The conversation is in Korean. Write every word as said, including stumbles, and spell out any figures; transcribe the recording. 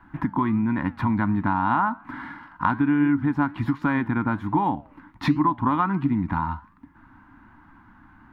듣고 있는 애청자입니다. 아들을 회사 기숙사에 데려다주고 집으로 돌아가는 길입니다.